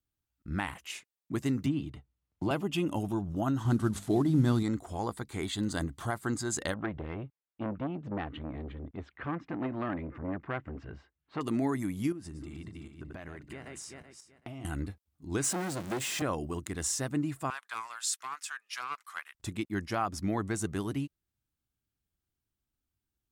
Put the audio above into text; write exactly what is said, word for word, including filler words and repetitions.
Match with Indeed. Leveraging over one hundred forty million qualifications and preferences every day, Indeed's matching engine is constantly learning from your preferences. So the more you use Indeed, the better it gets. And listeners of this show will get a seventy-five dollars sponsored job credit to get your jobs more visibility